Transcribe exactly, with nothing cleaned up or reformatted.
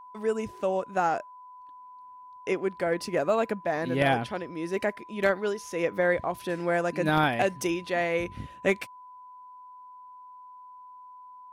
really thought that it would go together, like a band and yeah. electronic music. I, you don't really see it very often where like a, no. a D J, like